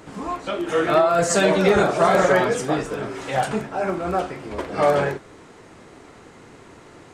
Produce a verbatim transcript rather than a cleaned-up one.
Uh, so you can do the prize rounds for these though. Yeah. I don't, I'm not thinking about that. Alright.